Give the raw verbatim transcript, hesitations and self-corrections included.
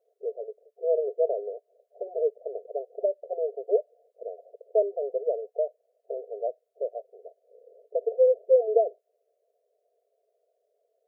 그래서 집중하는 것이야말로 행복을 찾는 가장 소박하면서도 가장 확실한 방법이 아닐까 하는 생각 해봤습니다. 자, 그리고 시험이란